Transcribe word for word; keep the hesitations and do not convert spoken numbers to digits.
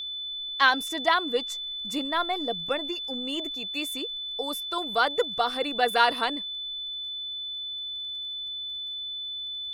Amsterdam ਵਿੱਚ ਜਿੰਨਾ ਮੈਂ ਲੱਭਣ ਦੀ ਉਮੀਦ ਕੀਤੀ ਸੀ, ਉਸ ਤੋਂ ਵੱਧ ਬਾਹਰੀ ਬਾਜ਼ਾਰ ਹਨ।